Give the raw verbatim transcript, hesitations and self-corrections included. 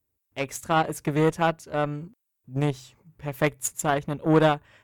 extra es gewählt hat, ähm, nicht perfekt zu zeichnen oder